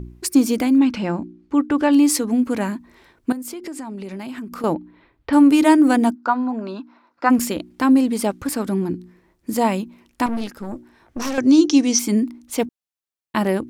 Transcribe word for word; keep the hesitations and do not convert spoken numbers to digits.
स्निजिदाइन मायथाइयाव पुर्तगालनि सुबुंफोरा मोनसे गोजाम लिरनाय हांखोआव थम्बिरान वनक्कम मुंनि गांसे तामिल बिजाब फोसावदोंमोन, जाय तामिलखौ भारतनि गिबिसिन सेबखांगिरि आरो